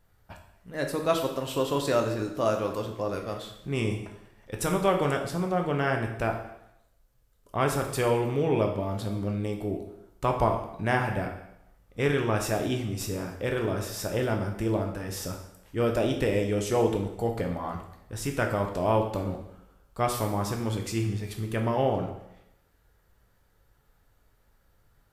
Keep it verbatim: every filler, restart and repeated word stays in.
Niin, että se on kasvattanut sua sosiaalisilla taidoilla tosi paljon kanssa. Niin. Et sanotaanko, sanotaanko näin, että iCharts on ollut mulle vaan semmoinen niinku tapa nähdä erilaisia ihmisiä erilaisissa elämäntilanteissa, joita itse ei olisi joutunut kokemaan. Ja sitä kautta auttanut kasvamaan semmoiseksi ihmiseksi, mikä mä oon.